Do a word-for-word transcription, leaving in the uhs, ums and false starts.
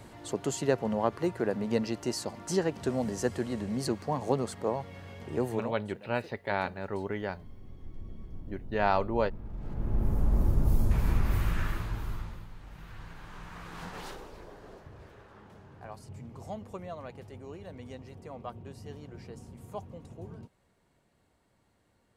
sont aussi là pour nous rappeler que la Mégane G T sort directement des ateliers de mise au point Renault Sport et au volant. วันหยุดราชการนะรู้หรือยังหยุดยาวด้วยAlors c'est une grande première dans la catégorie, la Mégane G T embarque de série le châssis Fort Control.